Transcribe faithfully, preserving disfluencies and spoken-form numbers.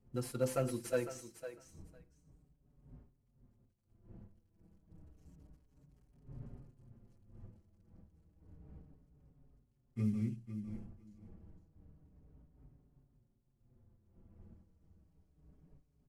Dass du das dann so zeigst. So zeigst. Mhm, mhm.